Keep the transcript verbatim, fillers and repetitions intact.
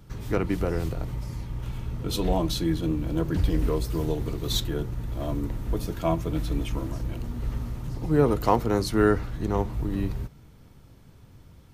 Got to be better than that. It's a long season, and every team goes through a little bit of a skid. Um, what's the confidence in this room right now? We have a confidence. We're, you know, we